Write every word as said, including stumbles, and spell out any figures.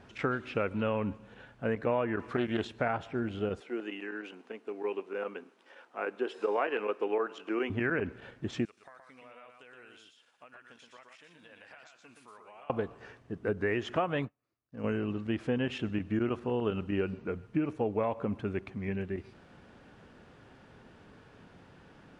church. I've known, I think, all your previous pastors uh, through the years and think the world of them. And I uh, just delight in what the Lord's doing here. And you see the parking lot out there is under construction, and it has been for a while, but it, the day's coming. And when it'll be finished, it'll be beautiful, and it'll be a, a beautiful welcome to the community.